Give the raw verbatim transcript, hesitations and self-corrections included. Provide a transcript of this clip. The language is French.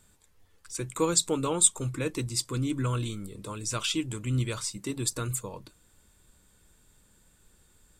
Cette correspondance complète est disponible en ligne dans les archives de l'université de Stanford.